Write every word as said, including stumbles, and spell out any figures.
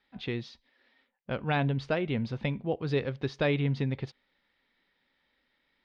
matches at random stadiums. I think, what was it, of the stadiums in the